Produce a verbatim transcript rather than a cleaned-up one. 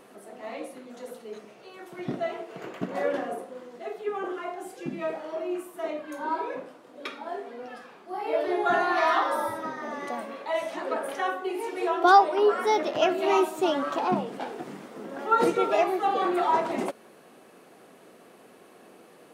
That's okay, so you just leave everything where it is. If you're on Hyper Studio, please save your work. Everybody else. And it can, but stuff needs to be on But we did everything, okay? We did everything.